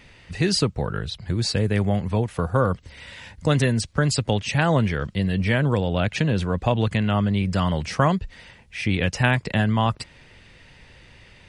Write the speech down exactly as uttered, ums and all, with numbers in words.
his supporters, who say they won't vote for her. Clinton's principal challenger in the general election is Republican nominee Donald Trump. She attacked and mocked